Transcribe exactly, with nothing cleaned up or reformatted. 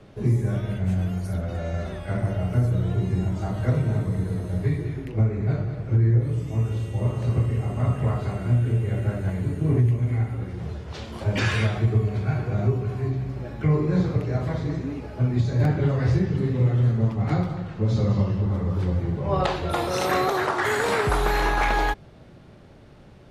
Tidak dengan kata-kata sebagai pimpinan satker dan begitu, tapi melihat real on the spot seperti apa pelaksanaan kegiatannya itu lebih mengena. Dan setelah itu mengena, lalu nanti cloud-nya seperti apa sih? Dan saya terima kasih, lebih kurangnya mohon maaf. Wassalamualaikum warahmatullahi wabarakatuh.